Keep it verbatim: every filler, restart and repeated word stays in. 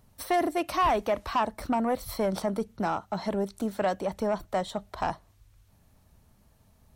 Ffyrdd i cau ger parc Manwerthu yn Llandudno oherwydd difrod i adeilada siopa.